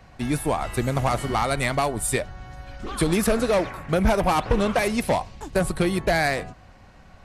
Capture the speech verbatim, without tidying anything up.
低速啊，这边的话是拿了两把武器。就离城这个门派的话，不能带衣服，但是可以带